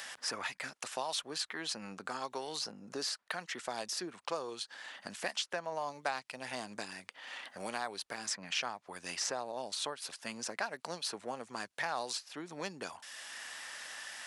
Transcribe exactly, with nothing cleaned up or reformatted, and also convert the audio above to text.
So I got the false whiskers and the goggles and this countrified suit of clothes and fetched them along back in a handbag. And when I was passing a shop where they sell all sorts of things, I got a glimpse of one of my pals through the window.